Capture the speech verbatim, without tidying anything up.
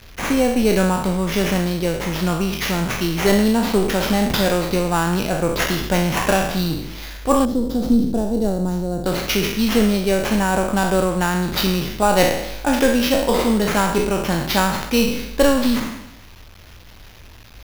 Si je vědoma toho, že zemědělci z nových členských zemí na současném přerozdělování evropských peněz tratí. Podle současných pravidel mají letos čeští zemědělci nárok na dorovnání přímých plateb až do výše osmdesát procent částky, kterou